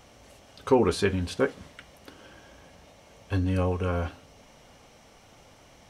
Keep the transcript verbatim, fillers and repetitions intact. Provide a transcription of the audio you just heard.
quarter setting stick in the old uh,